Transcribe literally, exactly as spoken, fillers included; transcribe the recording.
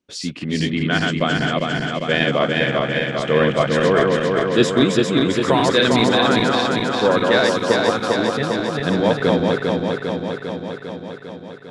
See community man by man by man by man story by story. This week, this week, we crossed enemy lines for our guys, and welcome, welcome, welcome, welcome, welcome, welcome, welcome.